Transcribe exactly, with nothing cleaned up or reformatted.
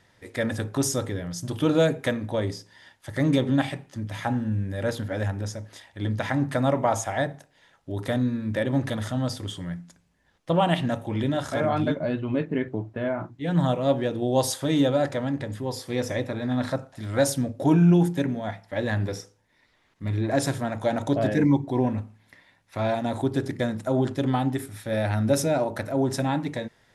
كانت القصه كده، بس الدكتور ده كان كويس. فكان جايب لنا حته امتحان رسم في اعدادي هندسه. الامتحان كان اربع ساعات، وكان تقريبا كان خمس رسومات. طبعا احنا كلنا ايوه عندك خارجين. ايزومتريك وبتاع. يا نهار ابيض، ووصفيه بقى كمان، كان في وصفيه ساعتها لان انا خدت الرسم كله في ترم واحد في اعدادي هندسه. من للاسف انا ك- انا كنت ايوه. ترم الكورونا. فانا كنت كانت اول ترم عندي في في هندسه، او كانت اول سنه عندي،